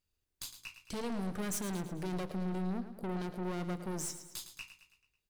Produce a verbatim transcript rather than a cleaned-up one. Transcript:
Teri muntu asaana kugenda ku mulimu ku lunaku lw'abakozi.